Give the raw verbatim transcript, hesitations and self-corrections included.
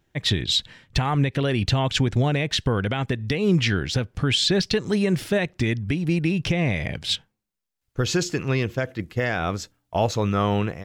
Texas. Tom Nicoletti talks with one expert about the dangers of persistently infected B V D calves. Persistently infected calves, also known